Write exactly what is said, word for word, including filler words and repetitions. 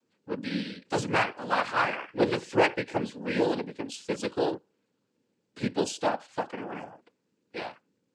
would be just right a lot higher. When the threat becomes real and it becomes physical, people stop fucking around. Yeah.